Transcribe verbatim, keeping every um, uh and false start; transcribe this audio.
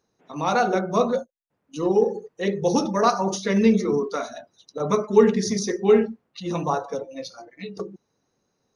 हमारा लगभग जो एक बहुत बड़ा आउटस्टैंडिंग जो होता है, लगभग कोल्ड टीसी से कोल्ड की हम बात करने जा रहे हैं, तो